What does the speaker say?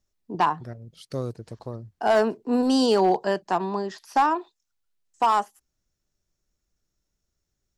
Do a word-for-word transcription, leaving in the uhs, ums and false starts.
Да. Да, что это такое? Э, мио – это мышца, фас